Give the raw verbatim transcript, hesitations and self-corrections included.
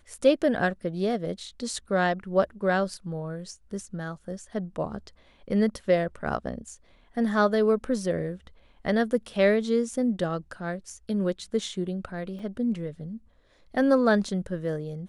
Stepan Arkadyevitch described what grouse moors this Malthus had bought in the Tver province, and how they were preserved, and of the carriages and dog-carts in which the shooting party had been driven, and the luncheon pavilion